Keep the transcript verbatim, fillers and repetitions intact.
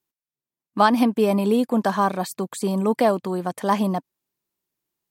Vanhempieni liikuntaharrastuksiin lukeutuivat lähinnä